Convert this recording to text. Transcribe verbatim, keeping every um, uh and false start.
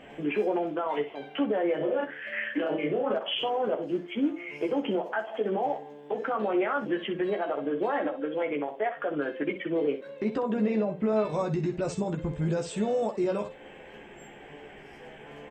Du jour au lendemain, en laissant tout derrière eux, leur maison, leurs champs, leurs outils, et donc ils n'ont absolument aucun moyen de subvenir à leurs besoins, à leurs besoins élémentaires comme celui de se nourrir. Étant donné l'ampleur des déplacements de population, et alors